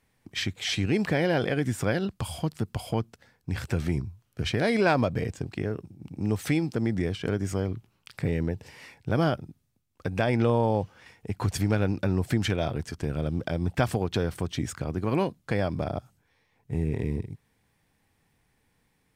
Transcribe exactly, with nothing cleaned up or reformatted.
ששירים כאלה על ארץ ישראל פחות ופחות נכתבים. והשאלה היא למה בעצם, כי נופים תמיד יש, ארץ ישראל קיימת. למה עדיין לא כותבים על, על נופים של הארץ יותר, על המטאפורות היפות שהזכרת, זה כבר לא קיים ב...